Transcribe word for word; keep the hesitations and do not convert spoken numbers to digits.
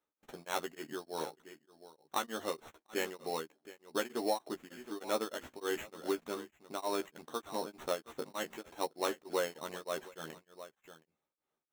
to navigate your world. I'm your host, Daniel Boyd, ready to walk with you through another exploration of wisdom, knowledge, and personal insights that might just help light the way on your life's journey.